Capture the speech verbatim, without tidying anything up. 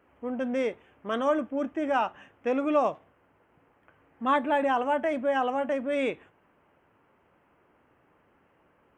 ఉంటుంది. మనోళ్ళు పూర్తిగా తెలుగులో మాట్లాడి అలవాటైపోయి అలవాటైపోయి